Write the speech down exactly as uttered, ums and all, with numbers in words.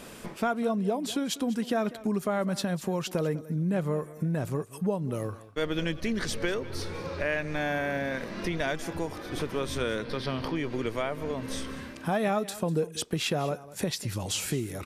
Fabian Jansen stond dit jaar op de boulevard met zijn voorstelling Never Never Wonder. We hebben er nu tien gespeeld en uh, tien uitverkocht. Dus het was, uh, het was een goede boulevard voor ons. Hij houdt van de speciale festivalsfeer.